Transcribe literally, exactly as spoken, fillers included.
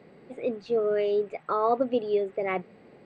enjoyed all the videos that I've